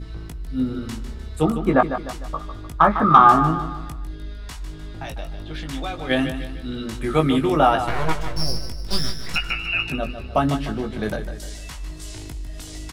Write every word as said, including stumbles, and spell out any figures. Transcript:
嗯，总体来讲还是蛮爱的，就是你外国人，嗯，比如说迷路了，真的帮你指路之类的。